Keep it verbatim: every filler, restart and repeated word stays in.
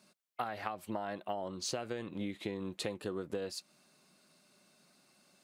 I have mine on seven. You can tinker with this